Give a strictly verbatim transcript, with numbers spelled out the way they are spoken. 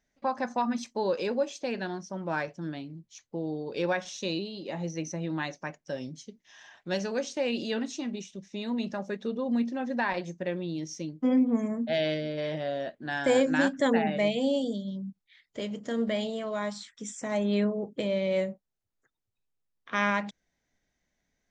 De qualquer forma, tipo, eu gostei da Mansão Bly também. Tipo, eu achei a Residência Rio mais impactante, mas eu gostei. E eu não tinha visto o filme, então foi tudo muito novidade pra mim, assim, Uhum. é, na, na Teve série. também, teve também, eu acho que saiu é, a